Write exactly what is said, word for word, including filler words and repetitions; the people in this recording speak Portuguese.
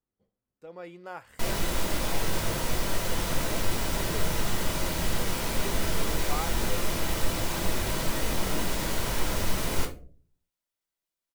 Tamo aí na reta.